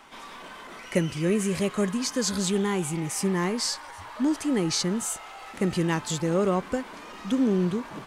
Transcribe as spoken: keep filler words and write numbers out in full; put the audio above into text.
Campeões e recordistas regionais e nacionais, multinations, campeonatos da Europa, do mundo